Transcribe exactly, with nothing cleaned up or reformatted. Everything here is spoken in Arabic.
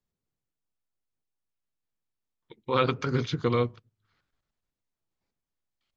ولا تاكل شوكولاته.